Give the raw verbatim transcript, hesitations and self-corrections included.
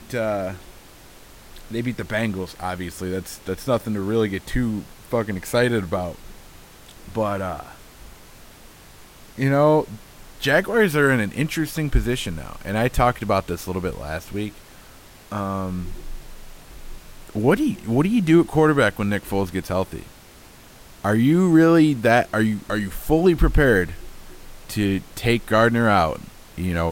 uh, they beat the Bengals. Obviously, that's that's nothing to really get too fucking excited about. But uh, you know, Jaguars are in an interesting position now, and I talked about this a little bit last week. Um, what do you what do you do at quarterback when Nick Foles gets healthy? Are you really that? Are you are you fully prepared to take Gardner out? You know,